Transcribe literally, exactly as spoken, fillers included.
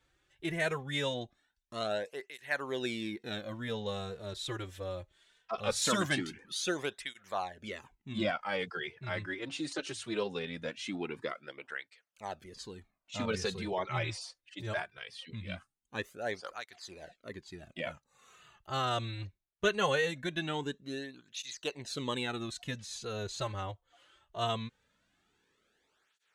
it had a real, uh, it, it had a really, uh, a real, uh, uh, sort of, uh, a, a servitude. Servant, servitude vibe. Yeah. Mm-hmm. Yeah, I agree. Mm-hmm. I agree. And she's such a sweet old lady that she would have gotten them a drink. Obviously. She Obviously. would have said, "Do you want ice?" She's yep. that nice. She, mm-hmm. Yeah. I, I, so. I could see that. I could see that. Yeah. yeah. Um, but no, uh, good to know that uh, she's getting some money out of those kids uh, somehow. Um,